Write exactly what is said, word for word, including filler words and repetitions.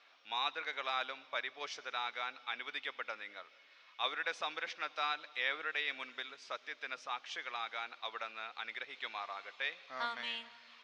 മാതൃകകളാലും പരിപോഷിതരാകാൻ അനുവദിക്കപ്പെട്ട നിങ്ങൾ അവരുടെ സംരക്ഷണത്താൽ ഏവരുടെയും മുൻപിൽ സത്യത്തിന് സാക്ഷികളാകാൻ അവിടുന്ന് അനുഗ്രഹിക്കുമാറാകട്ടെ.